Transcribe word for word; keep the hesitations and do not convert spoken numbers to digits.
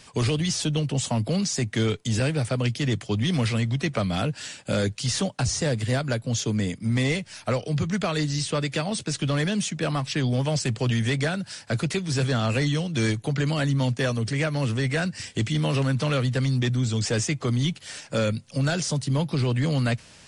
Aujourd'hui, ce dont on se rend compte, c'est qu'ils arrivent à fabriquer des produits, moi j'en ai goûté pas mal, euh, qui sont assez agréables à consommer. Mais, alors on peut plus parler des histoires des carences, parce que dans les mêmes supermarchés où on vend ces produits véganes, à côté vous avez un rayon de compléments alimentaires. Donc les gars mangent vegan et puis ils mangent en même temps leur vitamine B douze. Donc c'est assez comique. Euh, on a le sentiment qu'aujourd'hui on a